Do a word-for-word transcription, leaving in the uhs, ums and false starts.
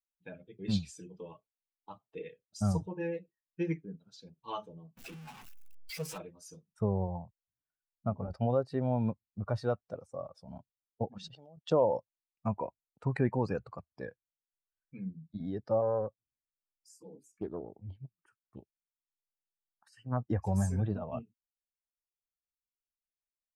みたいな結構意識することはあって、うん、そこで出てくるのが確かにパートナーっていうのは一つありますよね。そう。なんかね、友達も昔だったらさ、その、お、明日暇じゃあ、なんか、東京行こうぜとかって、言えた、そうですけど、今ちょっと、明日暇、いや、ごめん、無理だわ。